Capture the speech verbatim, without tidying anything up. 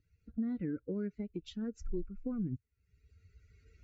matter or affect a child's school performance.